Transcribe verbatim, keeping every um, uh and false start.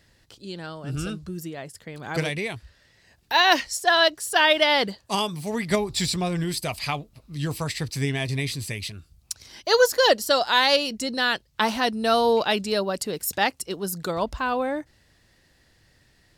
you know, and mm-hmm. some boozy ice cream. I Good would, idea. Ah, uh, so excited. Um, before we go to some other new stuff, how your first trip to the Imagination Station? It was good. So I did not, I had no idea what to expect. It was girl power.